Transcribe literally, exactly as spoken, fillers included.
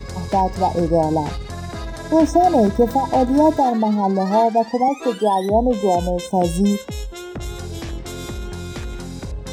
وحدت و عدالت. روشنه که فعالیت در محله‌ها و کمک به جریان جامعه سازی